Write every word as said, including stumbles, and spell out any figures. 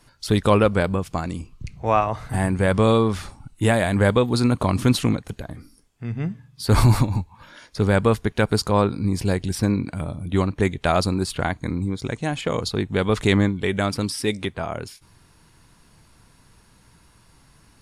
So he called up Vaibhav Pani. Wow. And Vaibhav, yeah, yeah, and Vaibhav was in a conference room at the time. Mm-hmm. So, so Vaibhav picked up his call and he's like, listen, uh, do you want to play guitars on this track? And he was like, yeah, sure. So Vaibhav came in, laid down some sick guitars.